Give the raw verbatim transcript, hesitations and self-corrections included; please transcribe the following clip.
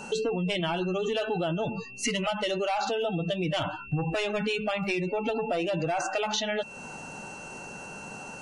ఉంటే నాలుగు రోజులకు గాను సినిమా తెలుగు రాష్ట్రాల్లో మొత్తం మీద ముప్పై ఒకటి పాయింట్ ఏడు కోట్లకు పైగా గ్రాస్ కలెక్షన్లు